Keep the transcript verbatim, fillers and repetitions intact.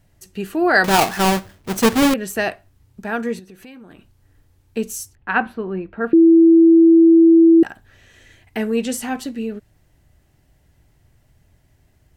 before about how it's okay to set boundaries with your family. It's absolutely perfect. And we just have to be